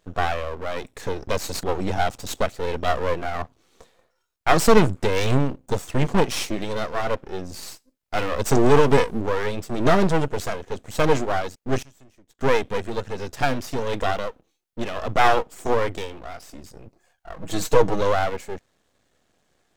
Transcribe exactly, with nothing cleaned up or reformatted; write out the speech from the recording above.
bio, right? Because that's just what we have to speculate about right now. Outside of Dame, the three-point shooting in that lineup is, I don't know, it's a little bit worrying to me. Not in terms of percentage, because percentage-wise, Richardson shoots great, but if you look at his attempts, he only got up, you know, about four a game last season, uh, which is still below average for